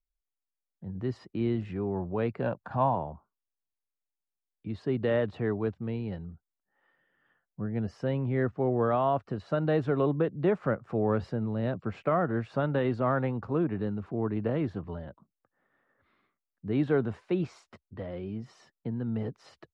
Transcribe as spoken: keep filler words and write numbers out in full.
And this is your wake-up call. You see Dad's here with me, and we're going to sing here before we're off. To Sundays are a little bit different for us in Lent. For starters, Sundays aren't included in the forty days of Lent. These are the feast days in the midst